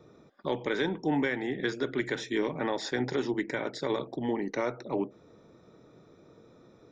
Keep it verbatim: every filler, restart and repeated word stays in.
El present conveni és d'aplicació en els centres ubicats a la Comunitat Autònoma.